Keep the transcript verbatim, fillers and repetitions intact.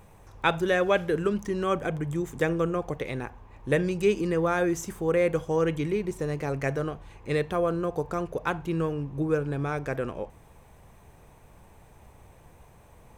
Abdoulaye Wade lomtinoɗo Abdou Diouf jangganno koto E N A Lamine Gueye ina wawi siforede hoorejo leydi Sénégal gadano ene tawanno ko kanko ardino gouvernement gadano o